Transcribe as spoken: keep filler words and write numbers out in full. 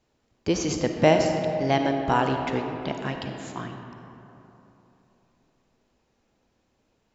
This is the best lemon barley drink that I can find.